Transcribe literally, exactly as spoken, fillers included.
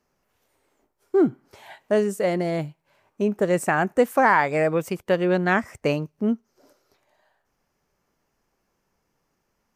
Hm, das ist eine interessante Frage, da muss ich darüber nachdenken.